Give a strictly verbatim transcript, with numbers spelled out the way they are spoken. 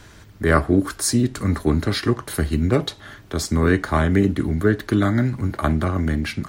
Wer hochzieht und runterschluckt, verhindert, dass neue Keime in die Umwelt gelangen und andere Menschen